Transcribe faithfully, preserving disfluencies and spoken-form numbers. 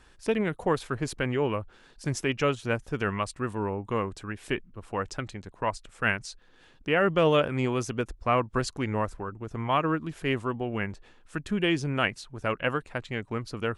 setting a course for Hispaniola, since they judged that thither must Rivarol go to refit before attempting to cross to France. The Arabella and the Elizabeth plowed briskly northward with a moderately favorable wind for two days and nights without ever catching a glimpse of their